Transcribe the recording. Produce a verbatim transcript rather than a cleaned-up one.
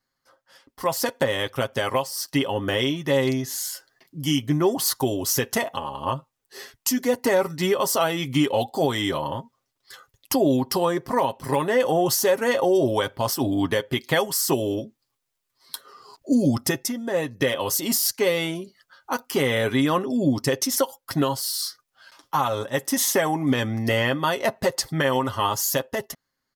Prosepe krateros Diomedes, gignosko setea, tugeter dios aigi okoia, to toi proproneo sereo epos ude piceuso, ute time deos iske, acerion ute tisoknos, al etiseun memnemai epet meon ha sepet